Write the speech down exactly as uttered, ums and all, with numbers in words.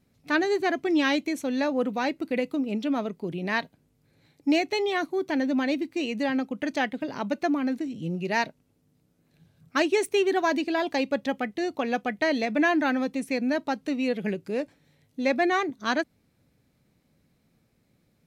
தனது தரப்பு நியாயத்தை சொல்ல ஒரு வாய்ப்பு கிடைக்கும் என்றும் அவர் கூறினார். நேதன்யாகு தனது மனைவிக்கு எதிரான குற்றச்சாட்டுகள் அபத்தமானது என்கிறார். ஐ எஸ் தீவிரவாதிகளால் கைப்பற்றப்பட்டு கொல்லப்பட்ட லெபனான் இராணுவத்தை சேர்ந்த பத்து வீரர்களுக்கு லெபனான் அரசு